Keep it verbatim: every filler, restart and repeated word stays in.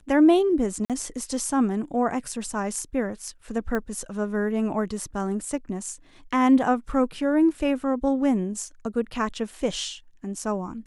Their main business is to summon or exorcise spirits for the purpose of averting or dispelling sickness, and of procuring favorable winds, a good catch of fish, and so on.